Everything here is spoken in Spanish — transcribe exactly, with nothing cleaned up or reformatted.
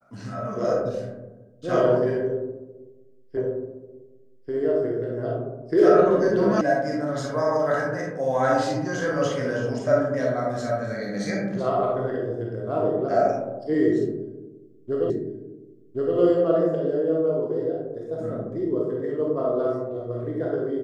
Claro, sí, Chao. sí, sí, así, genial. Sí, Claro, porque tú no la tienes reservada a otra gente o hay sitios en los que les gusta limpiar la mesa antes de que te sientes. claro, antes de que se siente nadie, claro. Claro. Sí, yo creo, yo cuando viví en Valencia, allá había una bodega de estas antiguas que tienen los, ba- las, las barricas de vino.